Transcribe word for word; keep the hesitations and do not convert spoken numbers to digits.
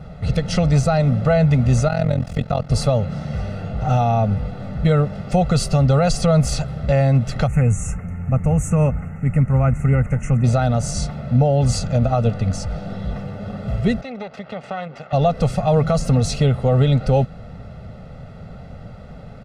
Architectural design, branding, design, and fit out as well. Um, we're focused on the restaurants and cafes, but also we can provide for your architectural designers, malls, and other things. We think that we can find a lot of our customers here who are willing to open